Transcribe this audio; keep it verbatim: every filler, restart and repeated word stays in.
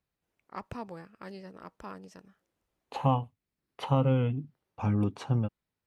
아파 뭐야? 아니잖아. 아파 아니잖아. 차, 차를 발로 차면